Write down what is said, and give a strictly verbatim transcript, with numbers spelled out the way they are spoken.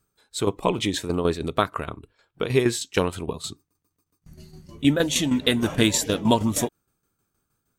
So apologies for the noise in the background, but here's Jonathan Wilson. You mention in the piece that modern football